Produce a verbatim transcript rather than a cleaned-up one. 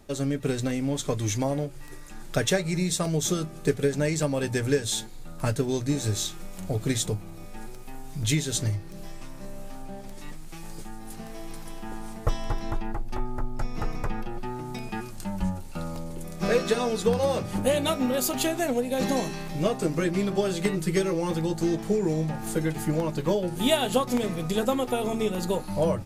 Zami preznai Moscow dușmanul, kaçagiri samosu te preznai zamare devles, hate will Jesus, o Cristo. In Jesus' name. Hey John, what's going on? Hey, nothing, but it's so chat then. What are you guys doing? Nothing, bro. Me and the boys are getting together. Wanted to go to the pool room. Figured if you wanted to go. Yeah, j'entends. Let's go. Alright.